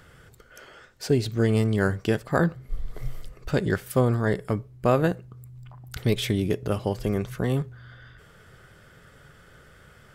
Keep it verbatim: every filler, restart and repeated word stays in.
So you just bring in your gift card, put your phone right above it, make sure you get the whole thing in frame.